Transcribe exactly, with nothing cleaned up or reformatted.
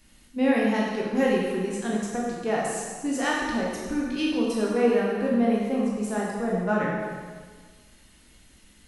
Mary had to get ready for these unexpected guests, whose appetites proved equal to a raid on a good many things besides bread and butter.